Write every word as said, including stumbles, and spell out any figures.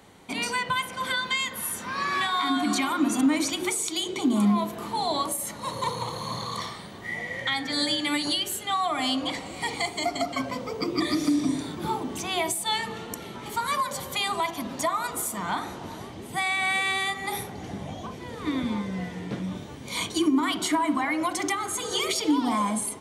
Do we wear bicycle helmets? No. And pyjamas are mostly for sleeping in. Oh, of course. Angelina, are you snoring? Oh dear, so if I want to feel like a dancer, then... Hmm... You might try wearing what a dancer usually wears.